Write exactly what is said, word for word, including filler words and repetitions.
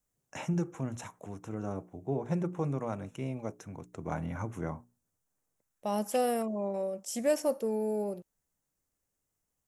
핸드폰을 자꾸 들여다보고 핸드폰으로 하는 게임 같은 것도 많이 하고요. 맞아요. 집에서도